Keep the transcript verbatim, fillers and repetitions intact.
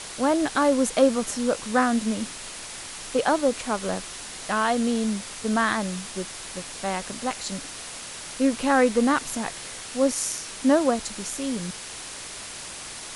When I was able to look round me, the other traveller, I mean the man with the fair complexion, who carried the knapsack, was nowhere to be seen.